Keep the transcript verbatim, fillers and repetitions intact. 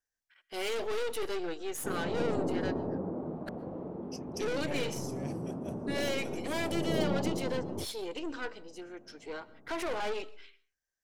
哎，我又觉得有意思了，又觉得有点对，哎，对对，我就觉得铁定他肯定就是主角。开始我还以